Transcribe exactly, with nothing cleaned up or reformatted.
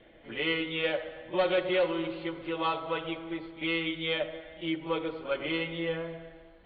благоделающим в делах благих приспеяния и благословения,